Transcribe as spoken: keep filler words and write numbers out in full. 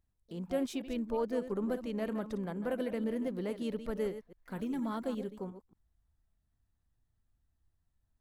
இன்டர்ன்ஷிப்பின் போது குடும்பத்தினர் மற்றும் நண்பர்களிடமிருந்து விலகி இருப்பது கடினமாக இருக்கும்.